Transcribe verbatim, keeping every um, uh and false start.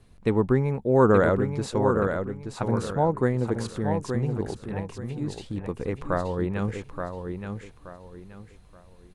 They were bringing order were out bringing of disorder, out of disorder, having a small grain of experience mingled in a confused heap of a priori notion.